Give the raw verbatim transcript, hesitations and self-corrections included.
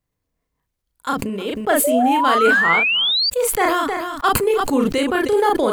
اپنے پسینے والے ہاتھ اس طرح اپنے کرتے پر تو نہ پونچھو۔